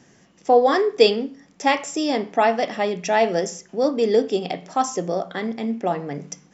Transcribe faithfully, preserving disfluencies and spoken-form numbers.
For one thing, taxi and private hire drivers will be looking at possible unemployment